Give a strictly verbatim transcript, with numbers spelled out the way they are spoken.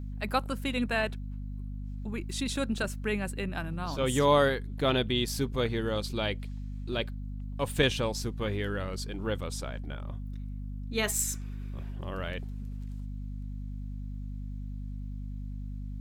I got the feeling that we she shouldn't just bring us in unannounced. So you're gonna be superheroes, like like official superheroes in Riverside now? Yes. All right.